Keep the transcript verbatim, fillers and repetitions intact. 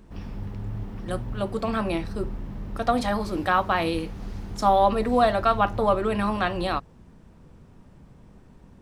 แล้วแล้วกูต้องทำไงคือก็ต้องใช้หกศูนย์เก้าไปซ้อมไปด้วยแล้วก็วัดตัวไปด้วยในห้องนั้นอย่างเงี้ยหรอ